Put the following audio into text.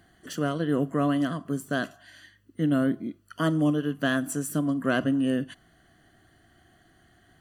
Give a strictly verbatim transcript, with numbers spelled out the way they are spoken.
sexuality or growing up was that, you know, unwanted advances, someone grabbing you.